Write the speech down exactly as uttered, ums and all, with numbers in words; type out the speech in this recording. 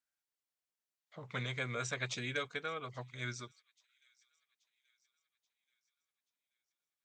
بحكم إن هي كانت المدرسة كانت شديدة وكده والّا بحكم إيه بالضبط؟